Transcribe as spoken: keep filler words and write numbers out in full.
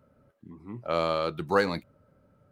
Mm-hmm. Uh, DeBraylen